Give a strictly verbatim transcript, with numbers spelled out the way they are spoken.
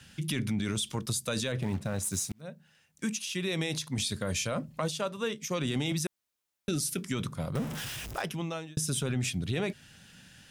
İlk girdim diyor Eurosport'a stajyerken internet sitesinde. Üç kişiyle yemeğe çıkmıştık aşağı. Aşağıda da şöyle yemeği bize ısıtıp yiyorduk abi. Belki bundan önce size söylemişimdir. Yemek